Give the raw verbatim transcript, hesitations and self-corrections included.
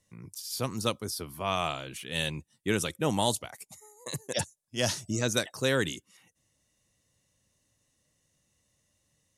something's up with Savage. And Yoda's like, no, Maul's back. yeah. Yeah. He has that clarity.